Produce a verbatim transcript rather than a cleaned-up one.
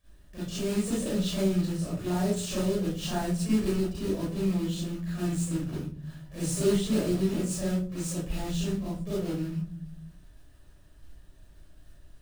The choices and changes of life show the child's ability of emotion constantly, associating itself with the passion of the woman.